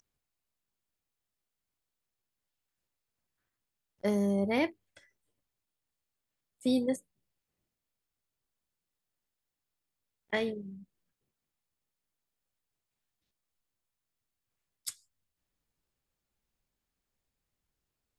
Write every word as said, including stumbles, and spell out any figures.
آه راب. في ناس. ايوه.